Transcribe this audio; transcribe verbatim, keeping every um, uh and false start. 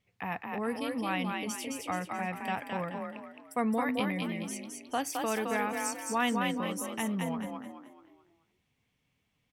at Oregon Wine History Archive dot org for more interviews, plus photographs, wine labels, and more.